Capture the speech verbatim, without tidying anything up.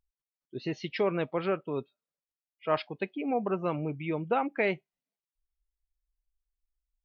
То есть если черные пожертвуют шашку таким образом, мы бьем дамкой.